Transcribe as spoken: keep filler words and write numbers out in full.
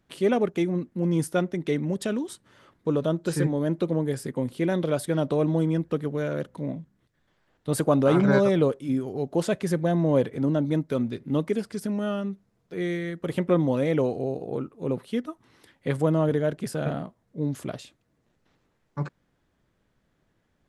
congela porque hay un, un instante en que hay mucha luz, por lo tanto ese Sí, momento como que se congela en relación a todo el movimiento que puede haber como... Entonces cuando hay un alrededor. modelo y, o cosas que se puedan mover en un ambiente donde no quieres que se muevan, eh, por ejemplo, el modelo o, o- o el objeto, es bueno agregar Sí, quizá un flash. ok.